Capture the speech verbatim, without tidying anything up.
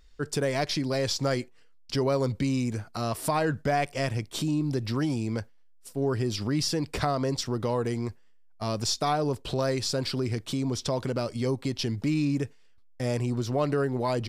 today, actually last night, Joel Embiid uh, fired back at Hakeem the Dream for his recent comments regarding uh, the style of play. Essentially, Hakeem was talking about Jokic and Embiid, and he was wondering why